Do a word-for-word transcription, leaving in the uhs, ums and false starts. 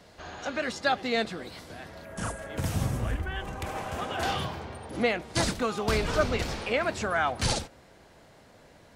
I better stop the entry. Spider-Man? What the hell? Man, Fisk goes away and suddenly it's amateur hour.